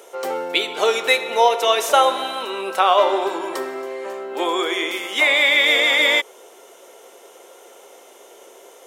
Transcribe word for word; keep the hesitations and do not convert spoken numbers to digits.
別去的我在心頭回憶。